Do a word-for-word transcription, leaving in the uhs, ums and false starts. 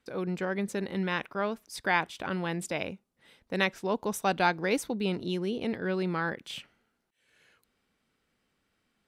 Odin Jorgensen and Matt Groth scratched on Wednesday. The next local sled dog race will be in Ely in early March.